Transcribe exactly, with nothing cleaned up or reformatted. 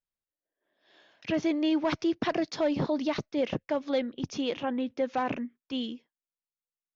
Rydyn ni wedi paratoi holiadur gyflym i ti rannu dy farn di.